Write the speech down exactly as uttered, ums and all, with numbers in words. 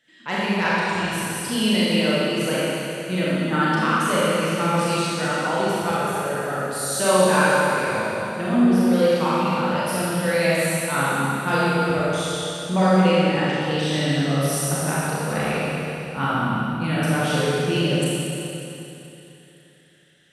I think back to twenty sixteen and, you know, these, like, you know, non-toxic and these conversations around all these products that are are so bad for you. No one was really talking about it. So I'm curious, um, how you've approached marketing and education in the most effective way, um, you know, especially with vegans.